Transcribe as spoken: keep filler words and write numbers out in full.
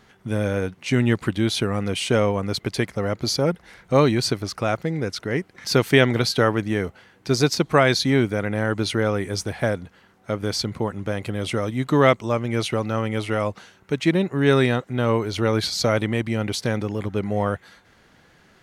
the junior producer on the show on this particular episode. Oh, Yusuf is clapping. That's great. Sophia, I'm going to start with you. Does it surprise you that an Arab Israeli is the head of this important bank in Israel? You grew up loving Israel, knowing Israel, but you didn't really know Israeli society. Maybe you understand a little bit more.